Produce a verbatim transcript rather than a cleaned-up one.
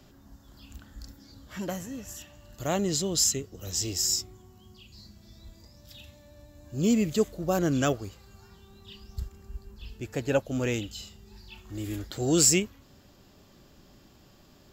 Ndazizi. Plani zose urazizi. Nibi byo kubana nawe bikagera ku murenge ni ibintu tuzi